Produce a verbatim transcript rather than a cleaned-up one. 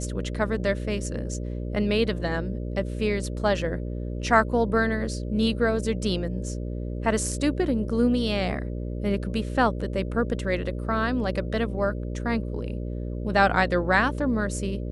which covered their faces, and made of them, at fear's pleasure, charcoal burners, negroes, or demons, had a stupid and gloomy air, and it could be felt that they perpetrated a crime like a bit of work tranquilly, without either wrath or mercy,